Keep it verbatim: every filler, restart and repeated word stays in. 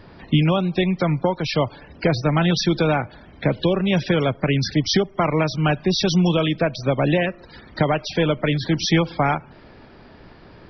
I no entenc tampoc això, que es demani al ciutadà que torni a fer la preinscripció per les mateixes modalitats de ballet que vaig fer la preinscripció fa